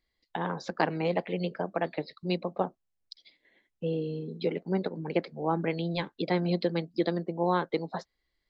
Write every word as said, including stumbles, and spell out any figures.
a sacarme de la clínica para quedarse con mi papá. Eh, yo le comento, como María, tengo hambre, niña, y también me dijo, "Yo también, yo también tengo, ha- tengo fastidio".